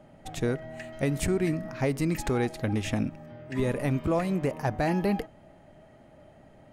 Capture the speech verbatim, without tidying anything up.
ensuring hygienic storage condition. We are employing the abandoned